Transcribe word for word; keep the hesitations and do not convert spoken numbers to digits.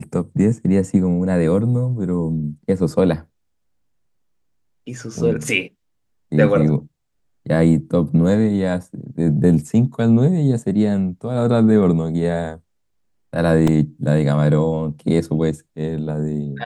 El top diez sería así como una de horno, pero mm, eso sola. Y su sol. Un- Sí, de sí, sí, acuerdo. ya hay top nueve ya se- de- del cinco al nueve ya serían todas las otras de horno, que ya está la de, la de camarón, queso puede ser, la de